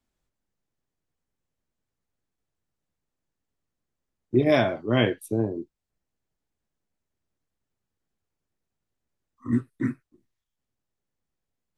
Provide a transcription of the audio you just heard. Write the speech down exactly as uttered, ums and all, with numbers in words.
Yeah, right. Same.